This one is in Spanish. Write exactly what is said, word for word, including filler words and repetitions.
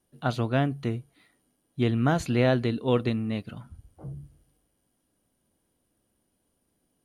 arrogante y el más leal del Orden Negro.